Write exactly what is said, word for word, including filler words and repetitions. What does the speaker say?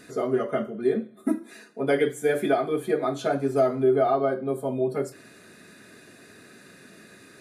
Das haben wir auch kein Problem. Und da gibt es sehr viele andere Firmen anscheinend, die sagen, nö, wir arbeiten nur von montags